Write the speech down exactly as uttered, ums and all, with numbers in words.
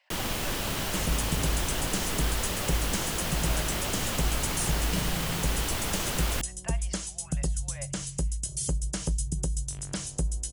Dettagli sulle sue